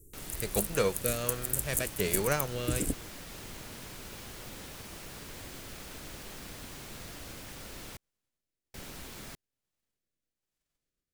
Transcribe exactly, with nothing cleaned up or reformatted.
thì cũng được hai uh, ba triệu đó ông ơi.